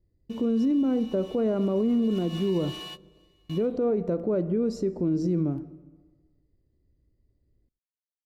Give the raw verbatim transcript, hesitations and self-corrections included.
Siku nzima itakuwa ya mawingu na jua. Joto itakuwa juu siku nzima.